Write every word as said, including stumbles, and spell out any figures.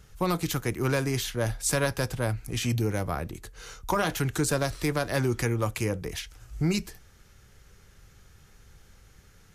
Van, aki csak egy ölelésre, szeretetre és időre vágyik. Karácsony közelettével előkerül a kérdés. Mit